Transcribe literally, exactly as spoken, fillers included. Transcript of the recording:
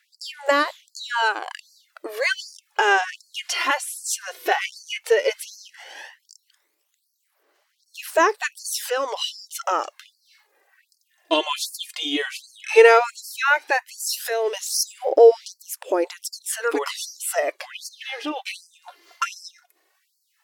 that uh, really uh, attests to the fact it's a, it's the fact that this film holds up. Almost fifty years. You know, the fact that this film is so old at this point, it's considered a classic. forty years old.